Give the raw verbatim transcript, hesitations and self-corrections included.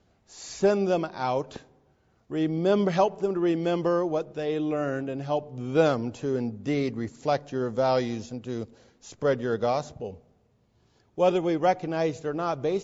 Send them out. Remember, help them to remember what they learned and help them to indeed reflect your values and to spread your gospel. Whether we recognize it or not,